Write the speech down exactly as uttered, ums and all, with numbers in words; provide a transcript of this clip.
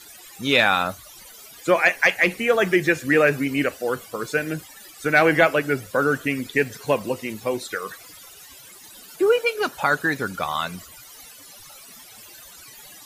Yeah. So I, I, I feel like they just realized we need a fourth person. So now we've got like this Burger King Kids Club looking poster. Do we think the Parkers are gone?